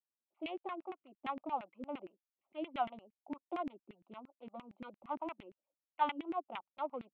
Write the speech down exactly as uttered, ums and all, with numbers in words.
ସେ ତାଙ୍କ ପିତାଙ୍କ ଅଧୀନରେ ସେ ଜଣେ କୂଟନୀତିଜ୍ଞ ଏବଂ ଯୋଦ୍ଧା ଭାବେ ତାଲିମ ପ୍ରାପ୍ତ ହୋଇଥିଲେ।